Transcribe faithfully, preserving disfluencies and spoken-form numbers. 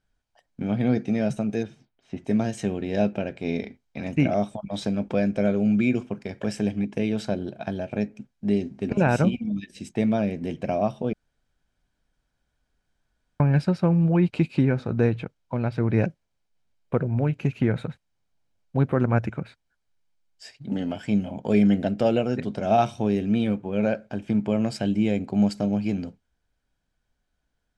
Me imagino que tiene bastantes sistemas de seguridad para que en el Sí, trabajo no se no pueda entrar algún virus porque después se les mete a ellos al- a la red de, de la claro, oficina, del sistema de- del trabajo. Y con eso son muy quisquillosos, de hecho, con la seguridad, pero muy quisquillosos, muy problemáticos. sí, me imagino. Oye, me encantó hablar de Sí. tu trabajo y del mío, poder al fin ponernos al día en cómo estamos yendo.